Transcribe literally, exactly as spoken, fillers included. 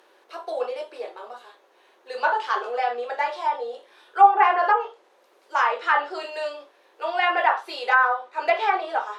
ผ้าปูนี่ได้เปลี่ยนบ้างปะคะหรือมาตรฐานโรงแรมนี้มันได้แค่นี้โรงแรมเราต้องหลายพันคืนนึงโรงแรมระดับสี่ดาวทำได้แค่นี้เหรอคะ